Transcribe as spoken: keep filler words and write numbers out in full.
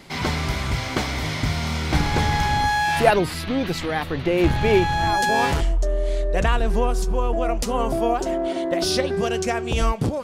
Seattle's smoothest rapper, Dave B. I want that Olive Oyster, boy, what I'm going for. That shape would have got me on point.